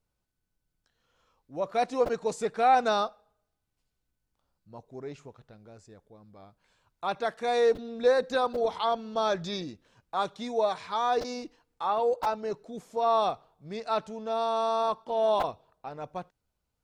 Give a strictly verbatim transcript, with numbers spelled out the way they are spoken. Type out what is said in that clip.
Wakati wamekosekana, Makureish wakatangaza ya kwamba atakayemleta Muhammadi akiwa hai au amekufa mi'atu naqa anapata